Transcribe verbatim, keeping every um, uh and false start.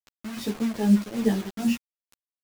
Se contentait d'un blanc.